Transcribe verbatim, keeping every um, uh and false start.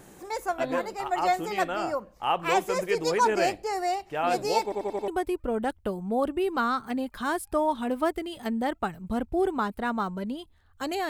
में संवैधानिक इमरजेंसी लग गई हो, ऐसी स्थिति को देखते हुए બધી પ્રોડક્ટો મોરબીમાં અને ખાસ તો હળવદની અંદર પણ ભરપૂર માત્રામાં બની અને